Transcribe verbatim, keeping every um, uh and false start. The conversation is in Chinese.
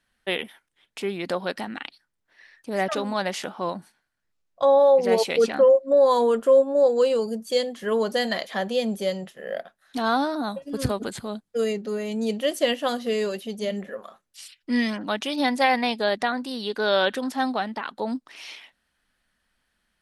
对，之余都会干嘛呀？就在周末的时候哦，就在我我学校。周末我周末我有个兼职，我在奶茶店兼职。啊，不错不错。对对，你之前上学有去兼职吗？嗯，我之前在那个当地一个中餐馆打工，